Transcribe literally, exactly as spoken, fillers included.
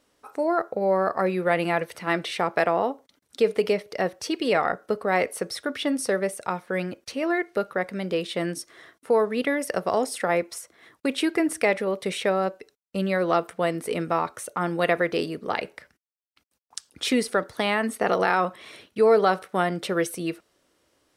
for, or are you running out of time to shop at all? Give the gift of T B R, Book Riot's subscription service offering tailored book recommendations for readers of all stripes, which you can schedule to show up in your loved one's inbox on whatever day you'd like. Choose from plans that allow your loved one to receive